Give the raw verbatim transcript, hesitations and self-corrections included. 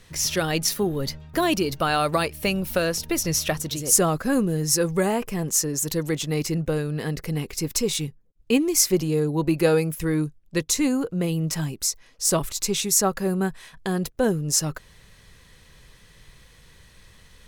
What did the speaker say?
strides forward, guided by our Right Thing First business strategy. Sarcomas are rare cancers that originate in bone and connective tissue. In this video, we'll be going through the two main types, soft tissue sarcoma and bone sarcoma.